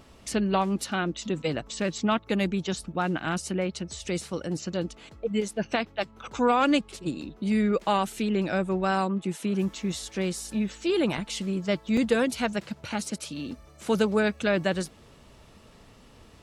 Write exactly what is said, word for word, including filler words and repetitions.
It's a long time to develop. So it's not going to be just one isolated stressful incident. It is the fact that chronically you are feeling overwhelmed, you're feeling too stressed, you're feeling actually that you don't have the capacity for the workload that is